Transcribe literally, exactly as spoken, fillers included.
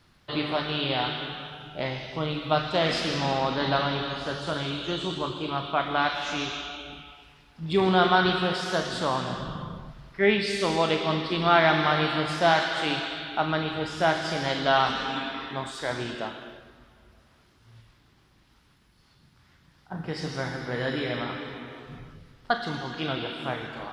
Epifania, eh, con il battesimo della manifestazione di Gesù, continua a parlarci di una manifestazione. Cristo vuole continuare a manifestarci, a manifestarsi nella nostra vita. Anche se verrebbe da dire, ma fatti un pochino gli affari tuoi.